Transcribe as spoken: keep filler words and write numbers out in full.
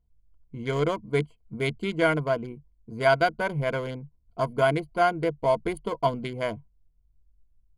Europe ਵਿੱਚ ਵੇਚੀ ਜਾਣ ਵਾਲੀ ਜ਼ਿਆਦਾਤਰ ਹੈਰੋਇਨ ਅਫ਼ਗ਼ਾਨਿਸਤਾਨ ਦੇ ਪੌਪੀਜ਼ ਤੋਂ ਆਉਂਦੀ ਹੈ।